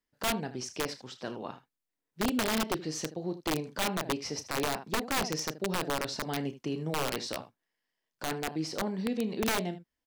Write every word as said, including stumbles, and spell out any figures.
Kannabiskeskustelua. Viime lähetyksessä puhuttiin kannabiksesta ja jokaisessa puheenvuorossa mainittiin nuoriso. Kannabis on hyvin yleinen